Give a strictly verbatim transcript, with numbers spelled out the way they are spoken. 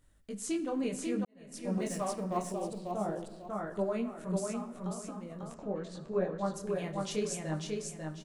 It seemed only a few minutes when we saw the buffalo start, start going from some, from some men, of course, who at once began to chase them, chase them.